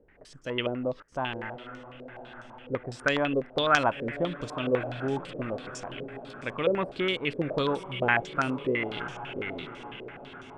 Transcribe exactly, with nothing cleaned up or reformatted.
se está llevando esta, lo que se está llevando toda la atención, pues son los bugs con los que sale. Recordemos que es un juego bastante eh,